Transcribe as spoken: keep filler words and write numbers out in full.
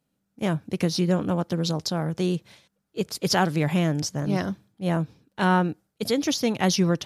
Yeah, because you don't know what the results are. The it's it's out of your hands then. Yeah. Yeah. Um, it's interesting as you were